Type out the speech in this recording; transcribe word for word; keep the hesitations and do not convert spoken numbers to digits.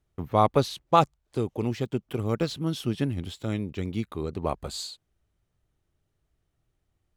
واپس پتھ تہٕ کنۄہ شیتھ ترٗوہأٹھ ٹھَس منٛز سوٗزِن ہندوستٲنۍ جنگی قٲد واپس۔